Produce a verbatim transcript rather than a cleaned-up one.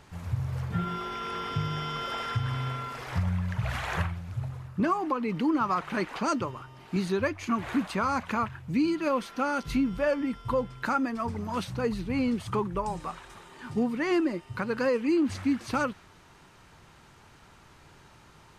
Na obali Dunava kraj Kladova iz rečnog plićaka vire ostaci velikog kamenog mosta iz rimskog doba. U vreme kada ga je rimski car